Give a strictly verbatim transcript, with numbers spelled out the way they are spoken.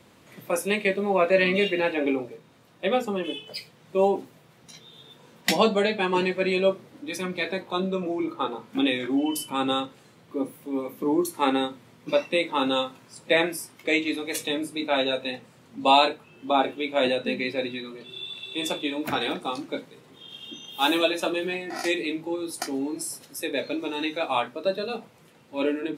फसलें खेतों में उगाते रहेंगे बिना जंगलों के, है बात समझ में। तो बहुत बड़े पैमाने पर ये लोग, जिसे हम कहते हैं कंद मूल खाना, माने रूट्स खाना, फ्रूट्स खाना, पत्ते खाना, स्टेम्स, कई चीज़ों के स्टेम्स भी खाए जाते हैं, बार्क बार्क भी खाए जाते हैं कई सारी चीज़ों के, इन सब चीज़ों को खाने का काम करते हैं। आने वाले समय में फिर इनको स्टोन्स से वेपन बनाने का आर्ट पता चला और इन्होंने